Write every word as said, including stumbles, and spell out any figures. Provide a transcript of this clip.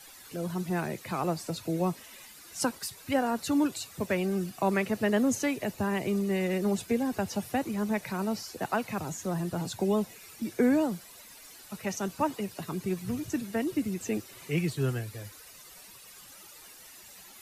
glad ham her, Carlos, der scorer, så bliver der tumult på banen, og man kan blandt andet se, at der er en, øh, nogle spillere, der tager fat i ham her, Carlos Alcaraz, hedder han, der har scoret, i øret, og kaster en bold efter ham. Det er jo fuldstændig vanvittige ting. Ikke i Sydamerika.